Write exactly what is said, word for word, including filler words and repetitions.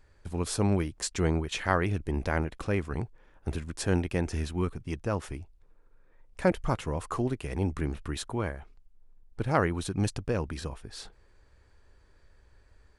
of some weeks during which Harry had been down at Clavering and had returned again to his work at the Adelphi, Count Pateroff called again in Bloomsbury Square, but Harry was at Mister Beilby's office.